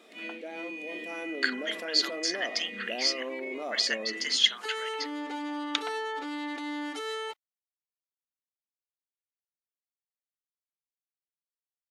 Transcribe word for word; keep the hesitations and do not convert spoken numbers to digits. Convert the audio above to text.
Down one time and the next time it's coming up. Down, up. Percent discharge rate.